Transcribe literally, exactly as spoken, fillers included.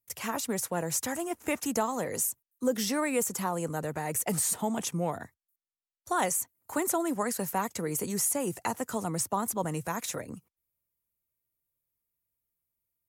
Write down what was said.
cashmere sweater starting at fifty dollars, luxurious Italian leather bags, and so much more. Plus, Quince only works with factories that use safe, ethical, and responsible manufacturing.